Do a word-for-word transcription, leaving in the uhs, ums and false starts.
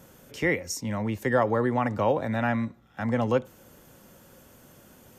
curious. You know, we figure out where we want to go, and then I'm I'm going to look